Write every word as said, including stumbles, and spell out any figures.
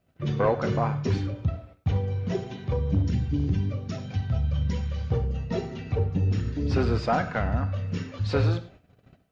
Broken box. This is a sidecar. This is